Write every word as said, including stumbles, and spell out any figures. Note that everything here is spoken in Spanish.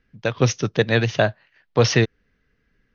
Da justo tener esa posibilidad.